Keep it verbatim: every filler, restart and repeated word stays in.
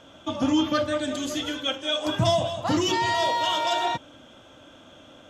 दरूद पढ़ते कंजूसी क्यों करते हो? उठो दरूद पढ़ो।